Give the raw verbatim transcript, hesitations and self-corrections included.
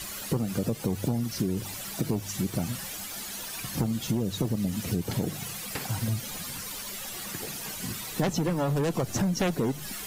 都能夠得到光照，得到指教。奉主耶穌嘅名祈禱，阿們。有一次咧，我去一個親戚屋企